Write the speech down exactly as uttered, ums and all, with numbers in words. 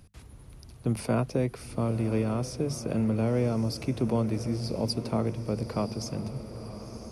Lymphatic filariasis and malaria are mosquito-borne diseases also targeted by the Carter Center.